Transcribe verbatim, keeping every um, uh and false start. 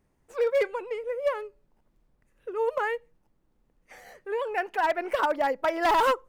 ฟิวพิมพ์วันนี้หรือยังรู้ไหมเรื่องนั้นกลายเป็นข่าวใหญ่ไปแล้ว